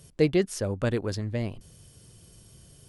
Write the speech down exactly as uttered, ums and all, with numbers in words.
They did so, but it was in vain.